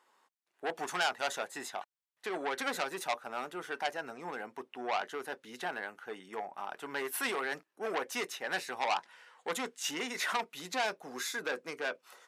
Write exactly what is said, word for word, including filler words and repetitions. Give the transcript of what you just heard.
我补充两条小技巧。这个我这个小技巧可能就是大家能用的人不多啊，只有在 B 站的人可以用啊。就每次有人问我借钱的时候啊，我就截一张 B 站股市的那个